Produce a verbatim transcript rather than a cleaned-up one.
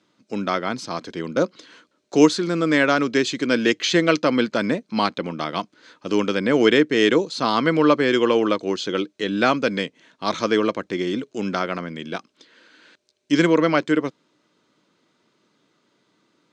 ഉണ്ടാകാൻ സാധ്യതയുണ്ട്. കോഴ്സിൽ നിന്ന് നേടാൻ ഉദ്ദേശിക്കുന്ന ലക്ഷ്യങ്ങൾ തമ്മിൽ തന്നെ മാറ്റമുണ്ടാകാം. അതുകൊണ്ട് തന്നെ ഒരേ പേരോ സാമ്യമുള്ള പേരുകളോ ഉള്ള കോഴ്സുകൾ എല്ലാം തന്നെ അർഹതയുള്ള പട്ടികയിൽ ഉണ്ടാകണമെന്നില്ല. ഇതിനു പുറമെ മറ്റൊരു